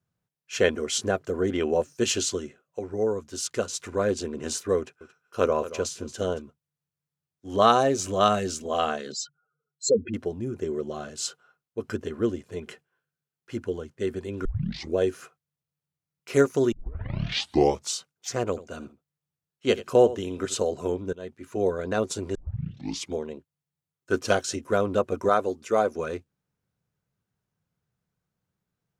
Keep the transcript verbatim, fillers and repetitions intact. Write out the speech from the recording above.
Shandor snapped the radio off viciously, a roar of disgust rising in his throat, cut off just in time. Lies, lies, lies. Some people knew they were lies. What could they really think? People like David Ingram's wife. Carefully, thoughts channeled them. He had called the Ingersoll home the night before, announcing his this morning. The taxi ground up a graveled driveway.